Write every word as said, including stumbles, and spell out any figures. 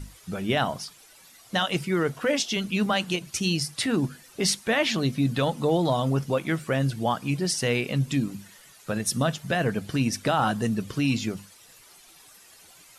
everybody else. Now, if you're a Christian, you might get teased too, especially if you don't go along with what your friends want you to say and do. But it's much better to please God than to please your